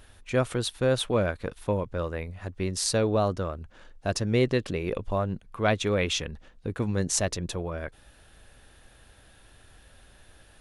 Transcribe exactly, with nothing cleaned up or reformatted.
Joffre's first work at fort building had been so well done that immediately upon graduation the government set him to work.